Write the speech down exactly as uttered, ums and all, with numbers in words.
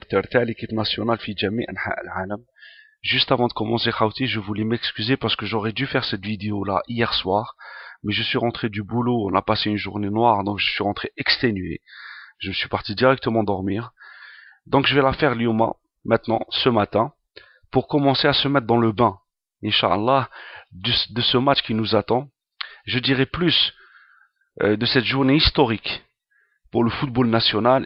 تاع l'équipe nationale في جميع أنحاء العالم. Juste avant de commencer Khawti, je voulais m'excuser parce que j'aurais dû faire cette vidéo là hier soir, mais je suis rentré du boulot, on a passé une journée noire, donc je suis rentré exténué. Je suis parti directement dormir. Donc je vais la faire l'Yuma maintenant, ce matin, pour commencer à se mettre dans le bain, Inch'Allah, de, de ce match qui nous attend. Je dirais plus euh, de cette journée historique pour le football national